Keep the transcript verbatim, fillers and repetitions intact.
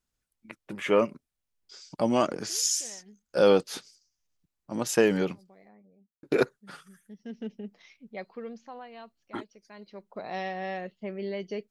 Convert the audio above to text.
Gittim şu an. Ama Ciddi s- misin? evet. Ama sevmiyorum. Aa, bayağı iyi. Ya kurumsal hayat gerçekten çok eee, sevilecek